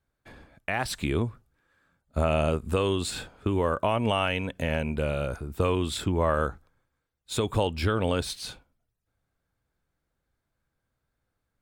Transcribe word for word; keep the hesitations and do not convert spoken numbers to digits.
ask you, uh, those who are online and uh, those who are so-called journalists,